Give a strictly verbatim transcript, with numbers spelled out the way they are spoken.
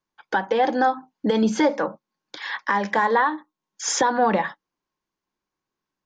Paterno de Niceto, Alcalá, Zamora.